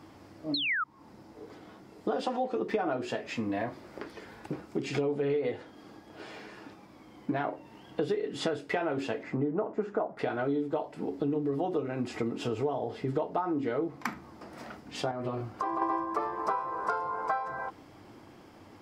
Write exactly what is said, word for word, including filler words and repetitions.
Let's have a look at the piano section now, which is over here. Now, as it says piano section, you've not just got piano, you've got a number of other instruments as well. You've got banjo, sounds like,